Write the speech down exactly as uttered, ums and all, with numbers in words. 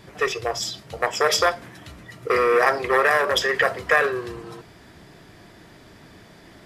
y más, con más fuerza. Eh, han logrado conseguir capital